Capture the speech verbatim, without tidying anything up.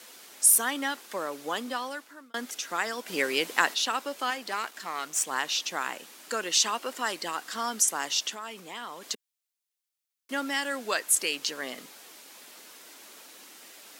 Sign up for a one dollar per month trial period at shopify.com slash try. Go to shopify.com slash try now to no matter what stage you're in.